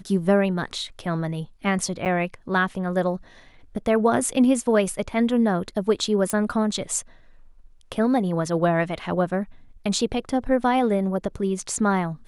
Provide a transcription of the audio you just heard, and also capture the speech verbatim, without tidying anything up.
"Thank you very much, Kilmeny," answered Eric, laughing a little, but there was in his voice a tender note of which he was unconscious. Kilmeny was aware of it, however, and she picked up her violin with a pleased smile.